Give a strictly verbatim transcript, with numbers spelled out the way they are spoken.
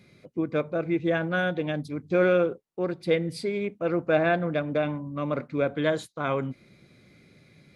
Bu Doktor Viviana dengan judul Urgensi Perubahan Undang-Undang Nomor dua belas Tahun